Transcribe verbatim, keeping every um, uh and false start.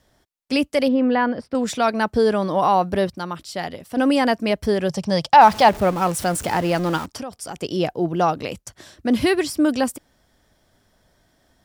Glitter i himlen, storslagna pyron och avbrutna matcher. Fenomenet med pyroteknik ökar på de allsvenska arenorna trots att det är olagligt. Men hur smugglas det?